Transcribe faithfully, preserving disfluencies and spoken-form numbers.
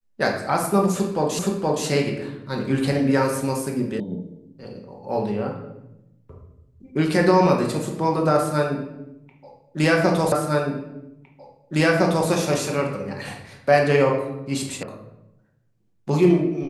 Yani aslında bu futbol futbol şey gibi. Hani ülkenin bir yansıması gibi e, oluyor. Ülkede olmadığı için futbolda da aslında hani liyakat olsa hani liyakat olsa şaşırırdım yani. Bence yok. Hiçbir şey yok. Bugün